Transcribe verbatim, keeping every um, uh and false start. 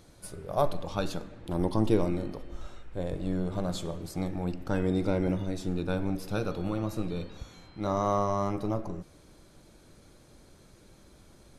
アートと歯医者何の関係があんねんという話はですね、もういっかいめにかいめの配信でだいぶ伝えたと思いますんで、なんとなく